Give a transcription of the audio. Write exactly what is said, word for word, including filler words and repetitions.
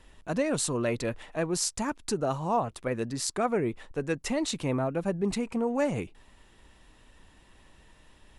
A day or so later, I was stabbed to the heart by the discovery that the tent she came out of had been taken away.